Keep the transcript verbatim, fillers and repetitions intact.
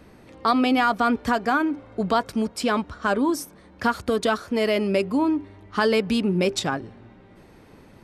ամենաավանդական ու բաթմությամբ հարուստ քաղտոջախներեն մեգուն հալեբի մեջալ։